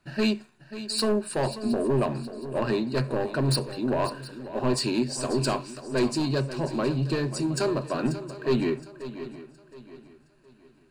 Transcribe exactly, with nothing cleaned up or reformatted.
嘿，蘇霍姆林攞起一個金屬片話：我開始搜集嚟自日托米爾嘅戰爭物品，譬如